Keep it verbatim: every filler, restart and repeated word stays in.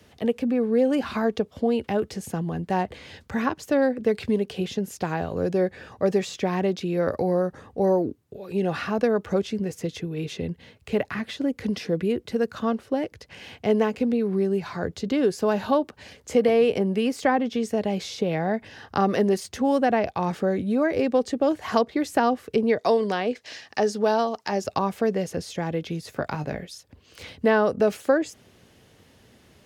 And it can be really hard to point out to someone that perhaps their their communication style or their or their strategy or or or you know how they're approaching the situation could actually contribute to the conflict, and that can be really hard to do. So I hope today in these strategies that I share um, and this tool that I offer, you are able to both help yourself in your own life as well as offer this as strategies for others. Now, the first